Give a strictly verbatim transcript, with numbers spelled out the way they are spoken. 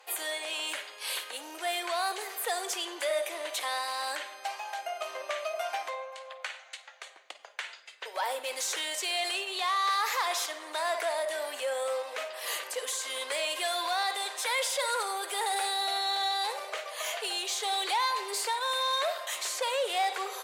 因为我们曾经的歌唱，外面的世界里呀，什么歌都有，就是没有我的这首歌。一首两首谁也不